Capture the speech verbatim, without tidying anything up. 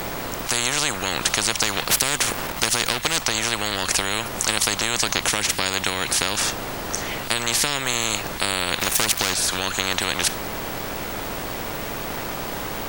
they usually won't, because if they if they if they open it, they usually won't walk through, and if they do, they'll get crushed by the door itself. And you saw me uh, in the first place walking into it and just